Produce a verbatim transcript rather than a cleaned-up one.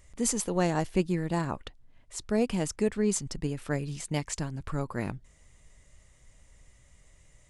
This is the way I figure it out. Sprague has good reason to be afraid he's next on the program.